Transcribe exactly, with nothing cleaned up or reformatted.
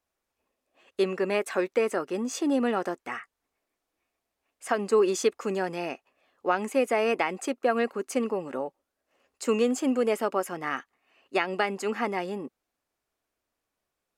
임금의 절대적인 신임을 얻었다. 선조 이십구 년에 왕세자의 난치병을 고친 공으로 중인 신분에서 벗어나 양반 중 하나인